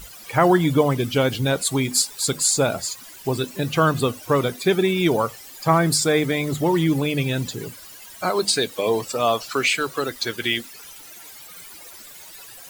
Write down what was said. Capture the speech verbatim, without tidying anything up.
how are you going to judge NetSuite's success? Was it in terms of productivity or time savings? What were you leaning into? I would say both. Uh, for sure, productivity.